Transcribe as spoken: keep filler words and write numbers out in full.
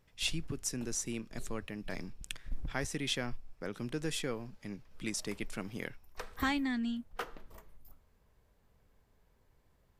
She puts in the same effort and time. Hi Sirisha, welcome to the show and please take it from here. Hi Nani.